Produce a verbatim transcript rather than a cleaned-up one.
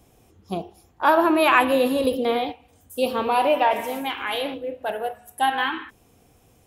है। अब हमें आगे यही लिखना है कि हमारे राज्य में आए हुए पर्वत का नाम